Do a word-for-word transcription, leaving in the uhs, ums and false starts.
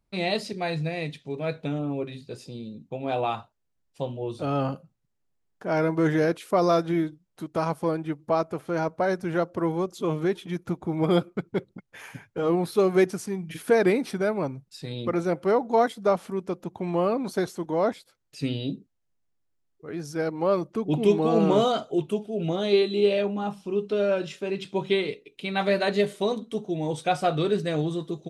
conhece, mas, né, tipo, não é tão ori- assim, como é lá, famoso. Ah, caramba, eu já ia te falar de. Tu tava falando de pato, eu falei, rapaz, tu já provou de sorvete de Tucumã? É um sorvete assim diferente, né, mano? Por Sim, exemplo, eu gosto da fruta Tucumã, não sei se tu gosta. sim. Pois é, mano, O Tucumã. tucumã, o tucumã, ele é uma fruta diferente, porque quem na verdade é fã do tucumã, os caçadores, né, usam o